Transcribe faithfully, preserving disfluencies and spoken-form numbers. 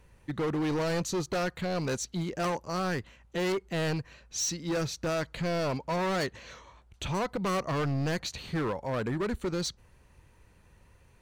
You go to eliances dot com. That's E L I A N C E S dot com. All right. Talk about our next hero. All right. Are you ready for this?